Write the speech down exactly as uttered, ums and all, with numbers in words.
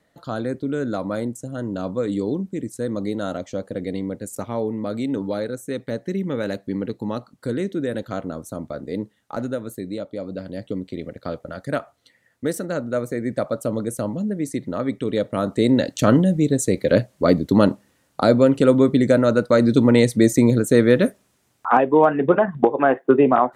කාලය තුළ ළමයින් සහ නව යොවුන් පිරිස මගින් ආරක්ෂා කර ගැනීමට සහ ඔවුන් මගින් වෛරසය පැතිරීම වැළැක්වීමට කුමක් කළ යුතුද යන කාරණාව සම්බන්ධයෙන් අද දවසේදී අපි අවධානයක් යොමු කිරීමට කල්පනා කරා. මේ සඳහා අද දවසේදී අපත් සමග සම්බන්ධ වී සිටිනා වික්ටෝරියා ප්‍රාන්තයෙන් චන්න වීරසේකර වෛද්‍යතුමන්. ආයුබෝවන් කියලා ඔබ පිළිගන්නවා අදත් වෛද්‍යතුමනි එස් බී එස් සිංහල සේවයට. ආයුබෝවන් නිබුණ බොහොම ස්තුතියි මාව